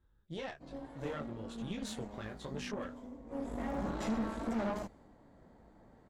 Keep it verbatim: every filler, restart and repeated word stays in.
Yet, they are the most useful plants on the shore.